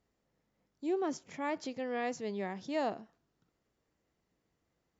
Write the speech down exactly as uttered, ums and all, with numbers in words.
you must try Chicken Rice when you are here